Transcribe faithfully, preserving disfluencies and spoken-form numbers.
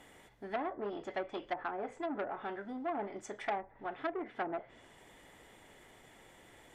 That means if I take the highest number, one hundred one, and subtract one hundred from it,